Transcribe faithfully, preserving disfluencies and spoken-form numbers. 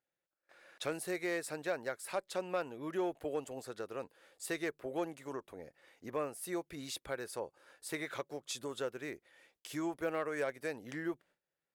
전 세계에 산재한 약 사천만 의료보건 종사자들은 세계보건기구를 통해 이번 씨오피 이십팔에서 세계 각국 지도자들이 기후변화로 야기된 인류